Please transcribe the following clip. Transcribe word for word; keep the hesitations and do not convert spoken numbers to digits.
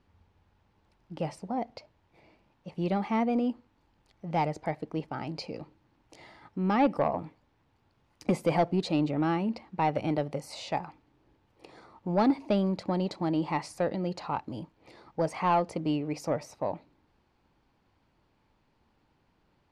Guess what? If you don't have any, that is perfectly fine too. My goal is to help you change your mind by the end of this show. One thing twenty twenty has certainly taught me was how to be resourceful.